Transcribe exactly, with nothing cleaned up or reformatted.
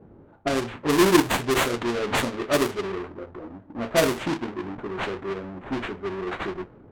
I've alluded to this idea in some of the other videos that I've done, and I'll probably keep alluding to this idea in future videos to the